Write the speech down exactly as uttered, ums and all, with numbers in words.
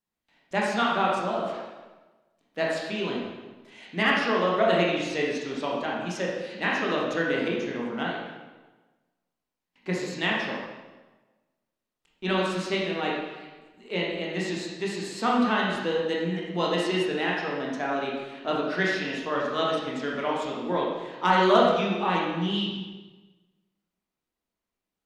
That's not God's love. That's feeling. Natural love, Brother Hagin used to say this to us all the time. He said, natural love turned to hatred overnight. Because it's natural. You know, it's a statement like, and, and this is this is sometimes the, the, well, this is the natural mentality of a Christian as far as love is concerned, but also the world. I love you, I need